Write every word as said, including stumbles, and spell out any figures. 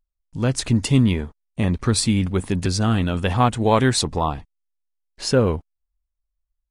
Let's continue, and proceed with the design of the hot water supply. So,